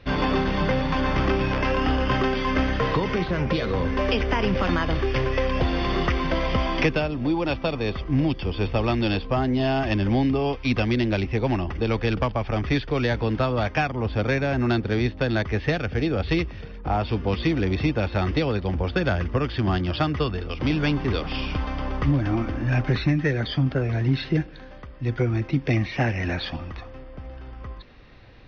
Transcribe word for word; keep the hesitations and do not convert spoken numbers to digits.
COPE Santiago. Estar informado. ¿Qué tal? Muy buenas tardes. Mucho se está hablando en España, en el mundo y también en Galicia, cómo no, de lo que el Papa Francisco le ha contado a Carlos Herrera en una entrevista en la que se ha referido así a su posible visita a Santiago de Compostela el próximo Año Santo de dos mil veintidós. Bueno, al presidente de la Xunta de Galicia le prometí pensar el asunto.